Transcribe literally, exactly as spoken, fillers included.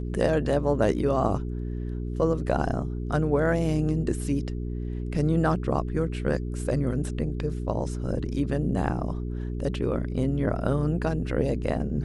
Daredevil that you are, full of guile, unwearying in deceit, can you not drop your tricks and your instinctive falsehood even now that you are in your own country again?